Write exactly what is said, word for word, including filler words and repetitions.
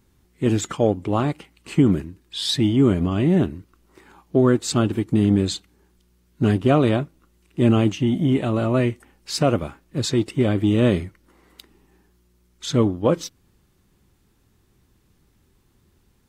It is called black cumin, C U M I N, or its scientific name is Nigella, N I G E L L A, sativa, S A T I V A. So what's